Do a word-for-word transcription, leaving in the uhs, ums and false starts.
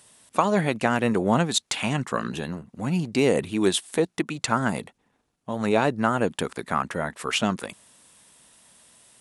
Father had got into one of his tantrums, and when he did, he was fit to be tied. Only I'd not have took the contract for something.